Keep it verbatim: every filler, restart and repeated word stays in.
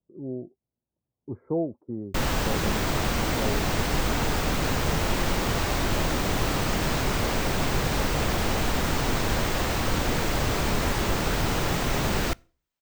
o, o show que...